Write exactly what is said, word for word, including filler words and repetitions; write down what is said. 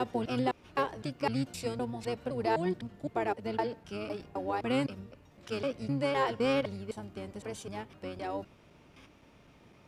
en la práctica licción como de pura para del que agua aprende que le indera al ver y de santientes presiña bella o